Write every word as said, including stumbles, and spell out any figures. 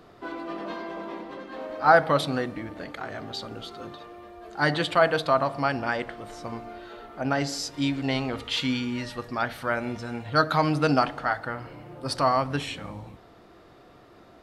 I personally do think I am misunderstood. I just tried to start off my night with some a nice evening of cheese with my friends, and here comes the Nutcracker, the star of the show.